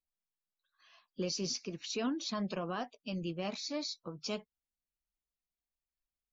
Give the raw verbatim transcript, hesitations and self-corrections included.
Les inscripcions s'han trobat en diverses objectes arqueològics.